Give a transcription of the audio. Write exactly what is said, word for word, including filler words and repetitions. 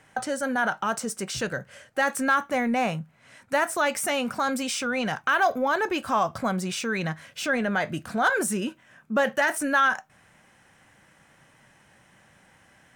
autism, not an autistic sugar. That's not their name. That's like saying clumsy Sharina. I don't want to be called clumsy Sharina. Sharina might be clumsy, but that's not